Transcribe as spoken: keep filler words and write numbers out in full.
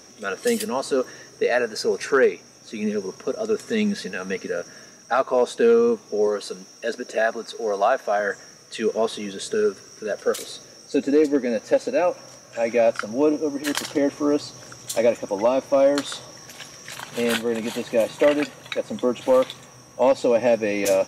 amount of things. And also they added this little tray, so you can be able to put other things, you know, make it a alcohol stove or some Esbit tablets or a live fire to also use a stove for that purpose. So today we're going to test it out. I got some wood over here prepared for us. I got a couple live fires, and we're going to get this guy started. Got some birch bark. Also, I have a uh,